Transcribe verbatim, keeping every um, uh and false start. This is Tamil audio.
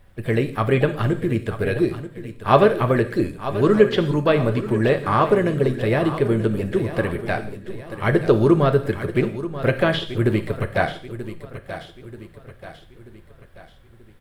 களை அவரிடம் அனுப்பி வைத்த பிறகு அவர் அவளுக்கு ஒரு லட்சம் ரூபாய் மதிப்புள்ள ஆபரணங்களை தயாரிக்க வேண்டும் என்று உத்தரவிட்டார். அடுத்த ஒரு மாதத்திற்கு பின் பிரகாஷ் விடுவிக்கப்பட்டார்.